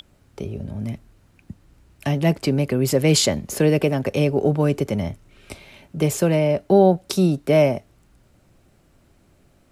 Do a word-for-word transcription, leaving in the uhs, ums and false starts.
っていうのをね、I'd like to make a reservation。それだけなんか英語覚えててね。で、それを聞いて、